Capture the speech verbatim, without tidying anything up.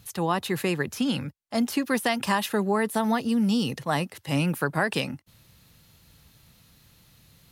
to watch your favorite team, and two percent cash rewards on what you need, like paying for parking.